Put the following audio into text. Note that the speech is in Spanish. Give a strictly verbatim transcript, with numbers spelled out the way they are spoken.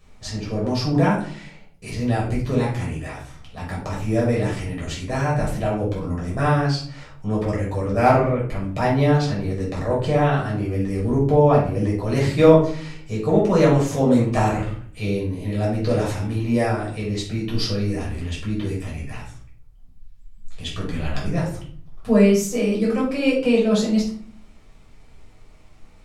En su hermosura es en el aspecto de la caridad, la capacidad de la generosidad, de hacer algo por los demás. Uno puede recordar campañas a nivel de parroquia, a nivel de grupo, a nivel de colegio. Eh, ¿Cómo podríamos fomentar en, en el ámbito de la familia el espíritu solidario, el espíritu de caridad, que es propio de la Navidad? Pues eh, yo creo que, que los en este